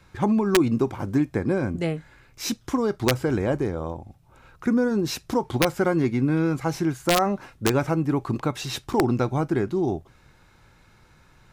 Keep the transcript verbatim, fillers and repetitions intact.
현물로 인도받을 때는 네. 십 퍼센트의 부가세를 내야 돼요. 그러면은 십 퍼센트 부가세란 얘기는 사실상 내가 산 뒤로 금값이 십 퍼센트 오른다고 하더라도